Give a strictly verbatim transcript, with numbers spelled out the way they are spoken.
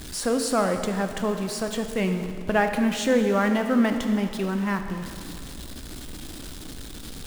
So sorry to have told you such a thing, but I can assure you I never meant to make you unhappy.